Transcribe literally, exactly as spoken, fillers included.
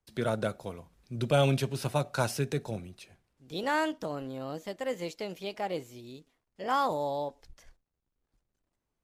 inspirat de acolo. După aia am început să fac casete comice. Dina Antonio se trezește în fiecare zi la opt.